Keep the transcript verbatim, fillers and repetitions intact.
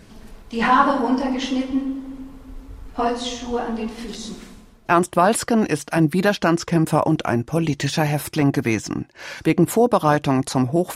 Die Haare runtergeschnitten, Holzschuhe an den Füßen. Ernst Walsken ist ein Widerstandskämpfer und ein politischer Häftling gewesen. Wegen Vorbereitung zum Hochverrat